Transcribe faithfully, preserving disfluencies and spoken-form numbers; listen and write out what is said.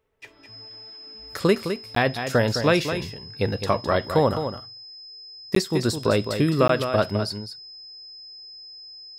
Click, Click Add, Add Translation, Translation in the in top, the top right, right corner. corner. This will this display, display two large buttons, buttons